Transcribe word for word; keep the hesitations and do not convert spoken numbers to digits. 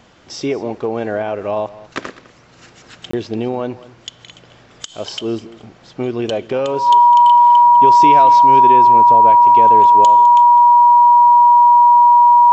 See, it won't go in or out at all. Here's the new one. How smoothly that goes. You'll see how smooth it is when it's all back together as well.